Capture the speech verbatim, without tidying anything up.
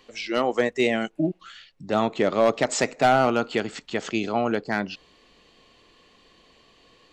juin au vingt et un août. Donc, il y aura quatre secteurs là, qui, qui offriront le camp de jour.